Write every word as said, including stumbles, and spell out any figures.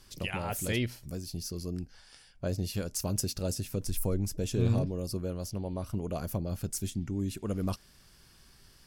ja, safe. Weiß ich nicht, so, so ein, weiß nicht, zwanzig, dreißig, vierzig Folgen Special mhm. haben oder so, werden wir es nochmal machen oder einfach mal für zwischendurch oder wir machen